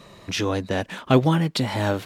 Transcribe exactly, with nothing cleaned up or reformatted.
enjoyed that. I wanted to have